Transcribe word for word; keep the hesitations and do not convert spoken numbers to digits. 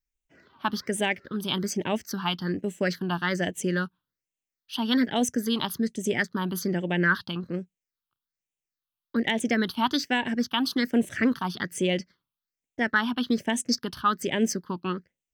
habe ich gesagt, um sie ein bisschen aufzuheitern, bevor ich von der Reise erzähle. Cheyenne hat ausgesehen, als müsste sie erst mal ein bisschen darüber nachdenken. Und als sie damit fertig war, habe ich ganz schnell von Frankreich erzählt. Dabei habe ich mich fast nicht getraut, sie anzugucken.